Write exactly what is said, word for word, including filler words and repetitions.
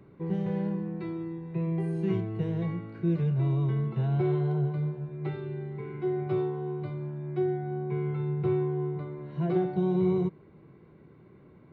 ついてくるのだ。肌と